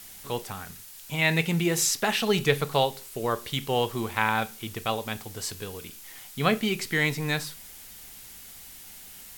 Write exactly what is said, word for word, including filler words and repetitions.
difficult time. And it can be especially difficult for people who have a developmental disability. You might be experiencing this